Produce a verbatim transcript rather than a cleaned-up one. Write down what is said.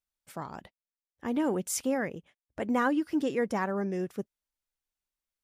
fraud. I know, it's scary, but now you can get your data removed with